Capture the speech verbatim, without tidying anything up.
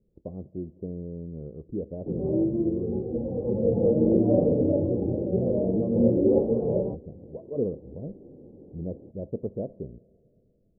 sponsored thing or, or P F F. They were, like, yeah, well, we don't know. Okay. What? What? What? I mean, that's that's a perception.